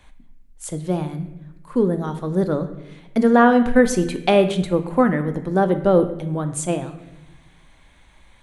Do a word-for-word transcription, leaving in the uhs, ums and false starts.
said Van, cooling off a little, and allowing Percy to edge into a corner with the beloved boat and one sail.